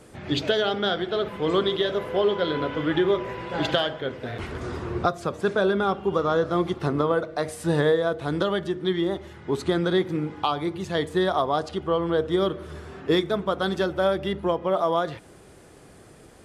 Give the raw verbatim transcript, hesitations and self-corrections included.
Instagram में अभी तक फॉलो नहीं किया तो फॉलो कर लेना। तो वीडियो को स्टार्ट करते हैं। अब सबसे पहले मैं आपको बता देता हूँ कि थंडरबर्ड एक्स है या थंडरबर्ड जितनी भी हैं उसके अंदर एक आगे की साइड से आवाज़ की प्रॉब्लम रहती है और एकदम पता नहीं चलता कि प्रॉपर आवाज़